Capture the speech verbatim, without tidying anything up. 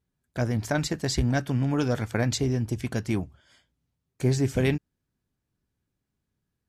Cada instància té assignat un número de referència identificatiu, que és diferent